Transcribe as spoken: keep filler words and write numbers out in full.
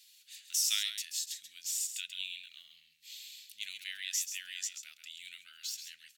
a scientist who was studying, um, you know, various theories about the universe and everything.